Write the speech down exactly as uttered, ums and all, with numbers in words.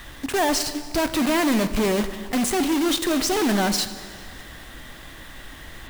Dressed, Doctor Gannon appeared and said he wished to examine us.